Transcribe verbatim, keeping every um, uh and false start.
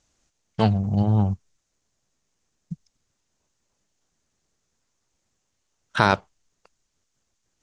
อ๋อครับ